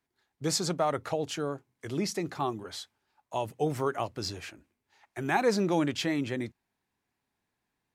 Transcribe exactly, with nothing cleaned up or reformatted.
This is about a culture, at least in Congress, of overt opposition. And that isn't going to change any